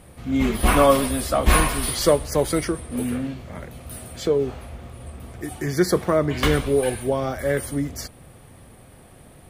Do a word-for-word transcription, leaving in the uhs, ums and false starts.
Yeah. No, it was in South Central. South, South Central? Mm-hmm. Okay. All right. So, is this a prime example of why athletes